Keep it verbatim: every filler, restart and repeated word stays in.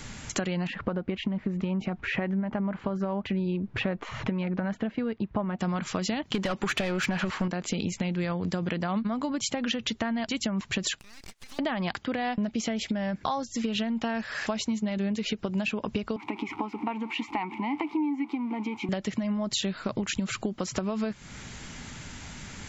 historię naszych podopiecznych, zdjęcia przed metamorfozą, czyli przed tym, jak do nas trafiły, i po metamorfozie, kiedy opuszczają już naszą fundację i znajdują dobry dom. Mogą być także czytane dzieciom w przedszkolu wydania, które napisaliśmy o zwierzętach właśnie znajdujących się pod naszą opieką w taki sposób bardzo przystępny, takim językiem dla dzieci, dla tych najmłodszych uczniów szkół podstawowych.